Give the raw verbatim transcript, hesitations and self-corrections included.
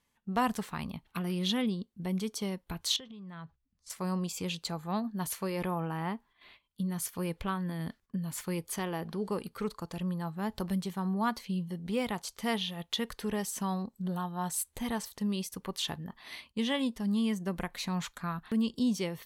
Bardzo fajnie, ale jeżeli będziecie patrzyli na swoją misję życiową, na swoje role i na swoje plany, na swoje cele długo- i krótkoterminowe, to będzie Wam łatwiej wybierać te rzeczy, które są dla Was teraz w tym miejscu potrzebne. Jeżeli to nie jest dobra książka, to nie idzie w